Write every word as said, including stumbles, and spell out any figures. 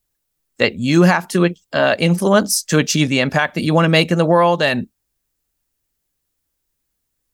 that you have to uh, influence to achieve the impact that you want to make in the world. And